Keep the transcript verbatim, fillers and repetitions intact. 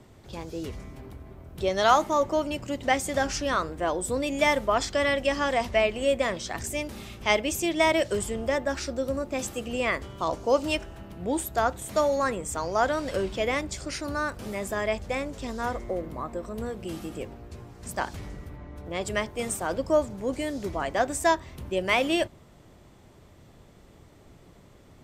deyib. General polkovnik rütbəsi daşıyan və uzun illər baş qərargaha rəhbərlik edən şəxsin hərbi sirləri özündə daşıdığını təsdiqləyən polkovnik bu statusda olan insanların ölkədən çıxışına nəzarətdən kənar olmadığını qeyd edib. Stat. Nəcməddin Sadıqov bugün Dubaydadırsa, deməli